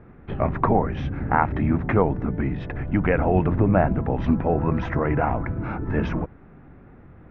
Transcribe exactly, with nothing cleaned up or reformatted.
Of course, after you've killed the beast, you get hold of the mandibles and pull them straight out. This way.